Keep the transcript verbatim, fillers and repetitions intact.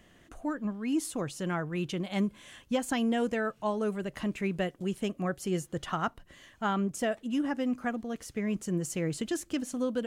important resource in our region. And yes, I know they're all over the country, but we think MORPSI is the top. Um, so you have incredible experience in this area. So just give us a little bit